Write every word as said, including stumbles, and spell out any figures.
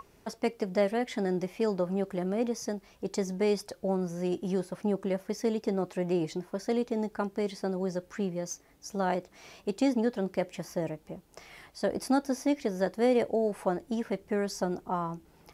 Prospective direction in the field of nuclear medicine, it is based on the use of nuclear facility, not radiation facility, in comparison with the previous slide. It is neutron capture therapy. So it's not a secret that very often if a person uh,